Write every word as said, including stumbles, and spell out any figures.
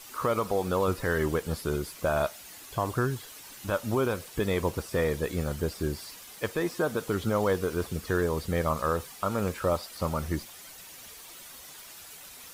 credible military witnesses that Tom Cruise that would have been able to say that, you know, this is, if they said that there's no way that this material is made on Earth, I'm going to trust someone who's